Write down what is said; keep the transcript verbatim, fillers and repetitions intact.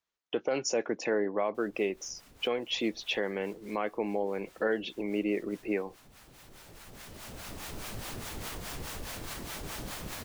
Defense Secretary Robert Gates, Joint Chiefs Chairman Michael Mullen urged immediate repeal.